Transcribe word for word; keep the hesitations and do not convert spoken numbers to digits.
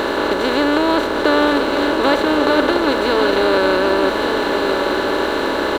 В девяносто восьмом году мы делали